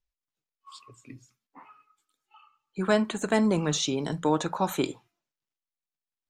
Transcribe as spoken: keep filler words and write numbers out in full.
Yes, please. He went to the vending machine and bought a coffee.